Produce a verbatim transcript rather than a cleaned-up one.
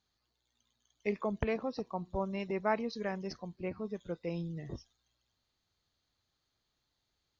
El complejo se compone de varios grandes complejos de proteínas.